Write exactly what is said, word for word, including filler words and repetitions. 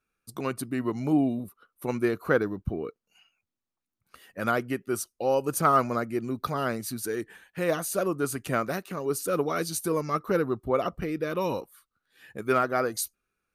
is going to be removed from their credit report. And I get this all the time when I get new clients who say, hey, I settled this account. That account was settled. Why is it still on my credit report? I paid that off. And then I got to explain